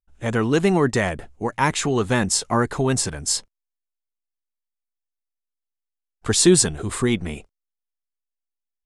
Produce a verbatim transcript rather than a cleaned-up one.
either living or dead, or actual events, are a coincidence. For Susan, who freed me.